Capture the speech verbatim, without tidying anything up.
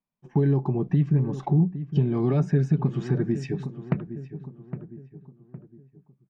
Fue Lokomotiv de Moscú quien logró hacerse con sus servicios.